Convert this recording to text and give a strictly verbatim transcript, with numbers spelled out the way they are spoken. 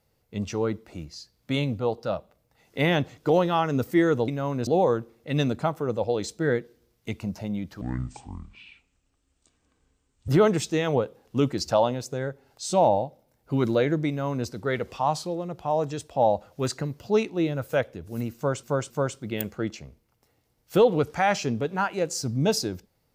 enjoyed peace, being built up, and going on in the fear of the known as Lord and in the comfort of the Holy Spirit, it continued to increase. Do you understand what Luke is telling us there? Saul, who would later be known as the great apostle and apologist Paul, was completely ineffective when he first, first, first began preaching. Filled with passion, but not yet submissive,